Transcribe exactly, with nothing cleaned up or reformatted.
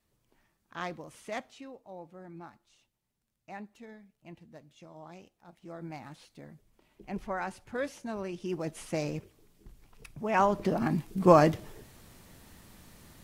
I will set you over much. Enter into the joy of your master. And for us personally, he would say, well done, good